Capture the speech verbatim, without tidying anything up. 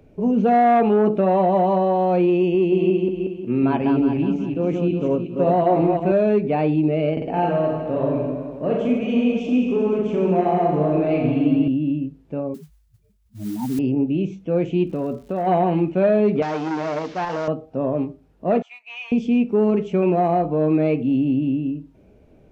Húzamotai, már én biztosítottam, földjeimet eladtam, a csüvési korcsomába megittam. Már én biztosítottam, földjeimet eladtam, a csüvési korcsomába megittam.